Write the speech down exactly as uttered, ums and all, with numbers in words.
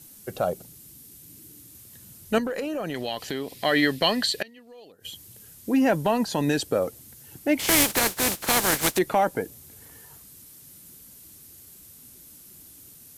type. Number eight on your walkthrough are your bunks and your rollers. We have bunks on this boat. Make sure you've got good coverage with your carpet.